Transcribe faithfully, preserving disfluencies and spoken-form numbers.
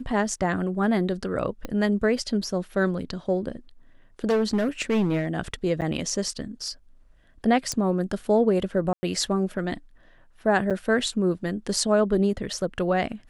passed down one end of the rope and then braced himself firmly to hold it, for there was no tree near enough to be of any assistance. The next moment the full weight of her body swung from it, for at her first movement the soil beneath her slipped away,